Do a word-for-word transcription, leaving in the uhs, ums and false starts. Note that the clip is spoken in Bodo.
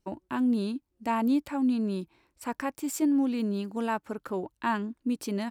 आंनि दानि थावनिनि साखाथिसिन मुलिनि गलाफोरखौ आं मिथिनो